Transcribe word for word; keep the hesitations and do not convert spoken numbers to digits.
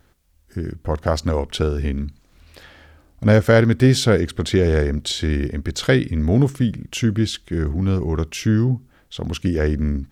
øh, podcasten er optaget henne. Og når jeg er færdig med det, så eksporterer jeg hjem til M P tre, en monofil, typisk et hundrede otteogtyve, som måske er i den